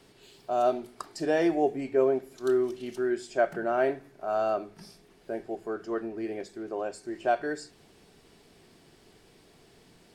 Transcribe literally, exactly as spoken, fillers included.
Um, today we'll be going through Hebrews chapter nine. Um, thankful for Jordan leading us through the last three chapters.